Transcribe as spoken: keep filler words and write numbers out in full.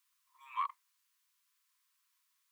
goma